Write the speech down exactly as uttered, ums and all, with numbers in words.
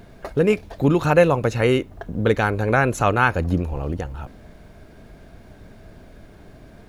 แล้วนี่คุณลูกค้าได้ลองไปใช้บริการทางด้านซาวน่ากับยิมของเราหรือยังครับ